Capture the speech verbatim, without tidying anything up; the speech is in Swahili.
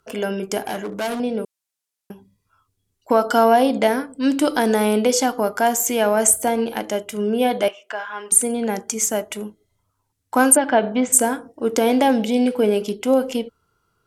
kilomita arobaini. Kwa kawaida, mtu anaendesha kwa kasi ya wastani atatumia dakika hamsini na tisa tu. Kwanza kabisa, utaenda mjini kwenye kituo kipi?